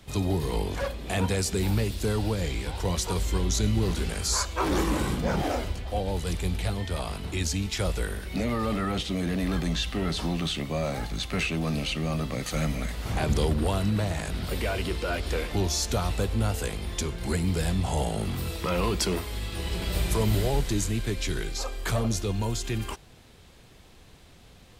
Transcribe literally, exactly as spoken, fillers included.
the world. And as they make their way across the frozen wilderness, all they can count on is each other. Never underestimate any living spirit's will to survive, especially when they're surrounded by family. And the one man... I gotta get back there. ...will stop at nothing to bring them home. I owe it to him. From Walt Disney Pictures comes the most incredible...